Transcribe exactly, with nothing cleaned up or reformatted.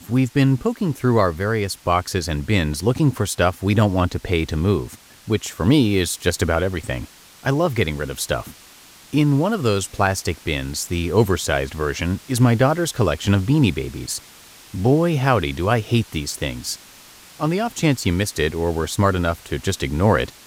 We've been poking through our various boxes and bins looking for stuff we don't want to pay to move, which for me is just about everything. I love getting rid of stuff. In one of those plastic bins, the oversized version, is my daughter's collection of Beanie Babies. Boy howdy do I hate these things. On the off chance you missed it or were smart enough to just ignore it,